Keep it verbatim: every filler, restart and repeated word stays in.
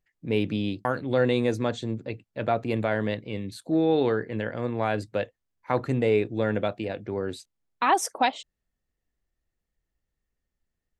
maybe aren't learning as much in, like, about the environment in school or in their own lives, but how can they learn about the outdoors? Ask questions.